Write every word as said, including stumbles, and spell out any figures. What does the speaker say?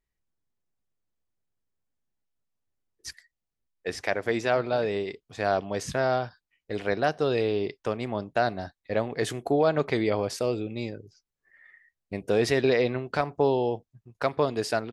Scarface habla de, o sea, muestra el relato de Tony Montana. Era un, es un cubano que viajó a Estados Unidos. Entonces él en un campo, un campo donde están